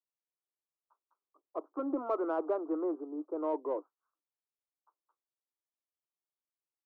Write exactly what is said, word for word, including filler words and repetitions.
ọtụtụ ndị mmadụ na-aga njem ezumike n'Ọgọst.